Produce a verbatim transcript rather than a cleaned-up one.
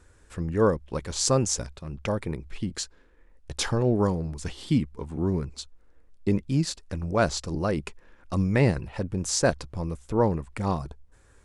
From Europe, like a sunset on darkening peaks, eternal Rome was a heap of ruins. In east and west alike, a man had been set upon the throne of God.